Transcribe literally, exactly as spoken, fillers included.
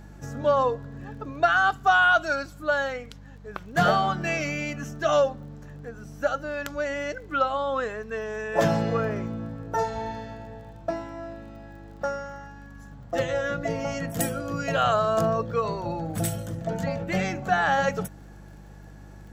Smoke my father's flames. There's no need to stoke. There's a southern wind blowing this way. Damn me to do it all go. See these bags of